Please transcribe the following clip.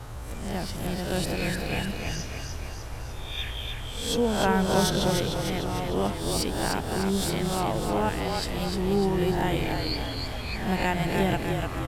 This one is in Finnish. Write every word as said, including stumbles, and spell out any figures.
neljätoista suuntaan, koska se ei laulua sitä, en laulua, en luuli tai mäkään en tiedä.